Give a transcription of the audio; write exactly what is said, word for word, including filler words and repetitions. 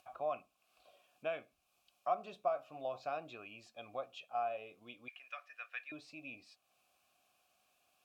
back on. Now, I'm just back from Los Angeles, in which I we, we conducted a video series